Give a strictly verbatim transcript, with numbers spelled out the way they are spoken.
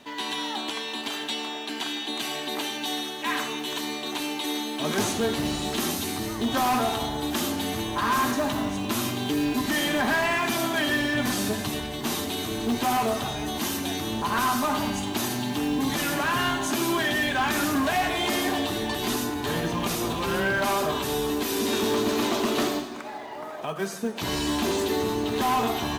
This thing, daughter, I just can't handle it. Daughter, I must get around to it. I'm ready. There's one way out of this thing, daughter.